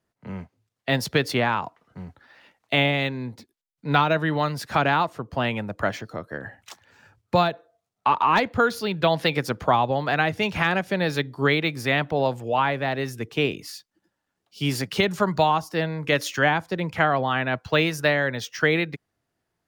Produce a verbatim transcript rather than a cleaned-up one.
mm. and spits you out. Mm. And not everyone's cut out for playing in the pressure cooker. But I personally don't think it's a problem. And I think Hanifin is a great example of why that is the case. He's a kid from Boston, gets drafted in Carolina, plays there, and is traded to